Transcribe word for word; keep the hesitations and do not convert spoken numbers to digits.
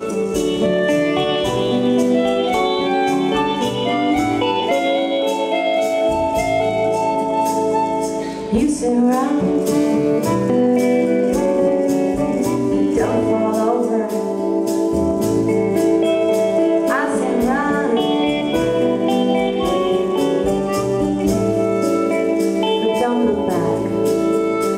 You sit around, don't fall over. I sit around, but don't look back.